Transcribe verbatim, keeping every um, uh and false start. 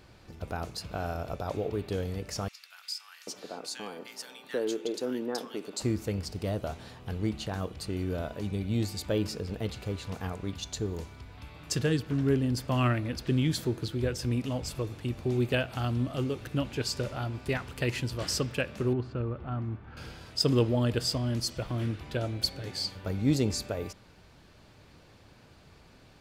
about uh, about what we're doing, excited about science. About science. So it's only natural to two things together and reach out to uh, you know, use the space as an educational outreach tool. Today's been really inspiring. It's been useful because we get to meet lots of other people. We get um, a look not just at um, the applications of our subject, but also um, some of the wider science behind um, space. By using space,